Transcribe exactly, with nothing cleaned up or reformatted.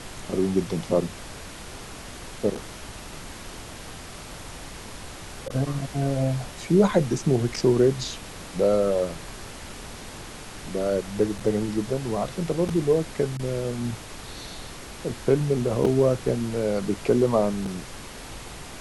حلوين جدا فعلا. آه، في واحد اسمه هيكسو ريدج، ده ده ده ده جميل جدا. وعارف انت برضو اللي هو كان آم، الفيلم اللي هو كان آه، بيتكلم عن